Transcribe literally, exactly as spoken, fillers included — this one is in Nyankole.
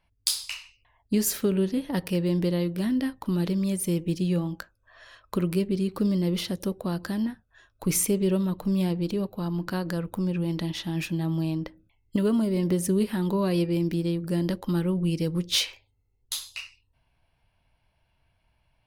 Yusufu Lule akebembera Uganda kumara emyezi ebiri yonka kuruga ebiri ikumi na bishatu okwakana kuhisa ebiro makumi abiri okwa mukaaga rukumi rwenda nshanju na mwenda. Niwe mwebembezi w'ihanga owayebembeire Uganda kumara obwire bukye.